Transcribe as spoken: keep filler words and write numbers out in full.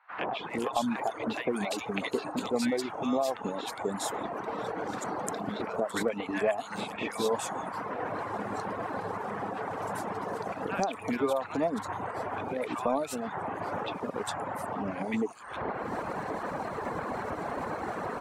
Actually, if I'm unpacking the teammates and equipment on me from last night's thing. Just like ready that, for sure. Thanks, and good afternoon. thirty-five, and no,